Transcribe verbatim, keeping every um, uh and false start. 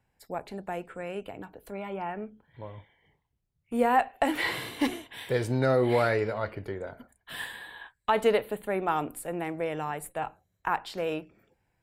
So worked in a bakery, getting up at three A M Wow. Yep. There's no way that I could do that. I did it for three months and then realised that actually